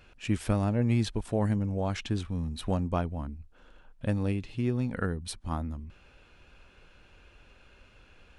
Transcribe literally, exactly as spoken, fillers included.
She fell on her knees before him and washed his wounds one by one, and laid healing herbs upon them.